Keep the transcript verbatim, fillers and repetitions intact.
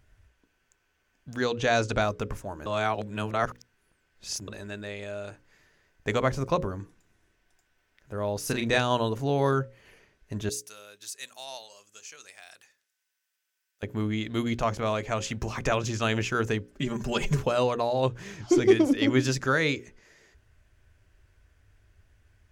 real jazzed about the performance. And then they uh, they go back to the club room. They're all sitting down on the floor and just uh, just in awe of the show they had. Like Moogie, Moogie talks about like how she blacked out and she's not even sure if they even played well at all. It's like it's, it was just great.